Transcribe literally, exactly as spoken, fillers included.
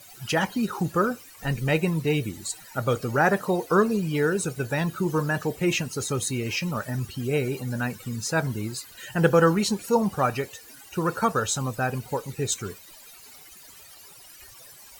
Jackie Hooper and Megan Davies about the radical early years of the Vancouver Mental Patients Association, or M P A, in the nineteen seventies, and about a recent film project to recover some of that important history.